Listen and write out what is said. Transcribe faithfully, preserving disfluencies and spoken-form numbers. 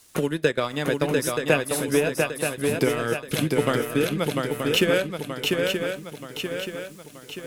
pour lui de gagner, mettons, de gagner d'un prix pour un film que